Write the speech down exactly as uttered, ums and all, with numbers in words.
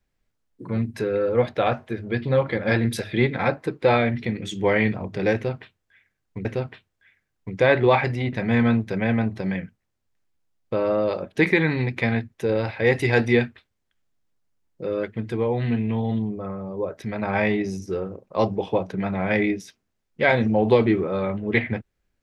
كنت آه، رحت قعدت في بيتنا وكان أهلي مسافرين، قعدت بتاع يمكن أسبوعين أو ثلاثة. كنت قاعد لوحدي تماما تماما تماما. فأفتكر إن كانت آه، حياتي هادية. آه، كنت بقوم من النوم آه، وقت ما أنا عايز، آه، أطبخ وقت ما أنا عايز. يعني الموضوع بيبقى مريح.